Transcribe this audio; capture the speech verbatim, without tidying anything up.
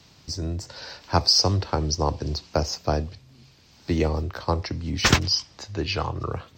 reasons have sometimes not been specified beyond contributions to the genre.